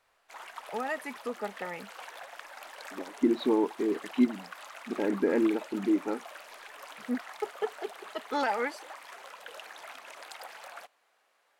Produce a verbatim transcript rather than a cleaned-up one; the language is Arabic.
وأنا تيك توكر كمان. ده أكيد اسمه إيه، أكيد بتاع البقال اللي تحت البيت، ها؟ لأ مش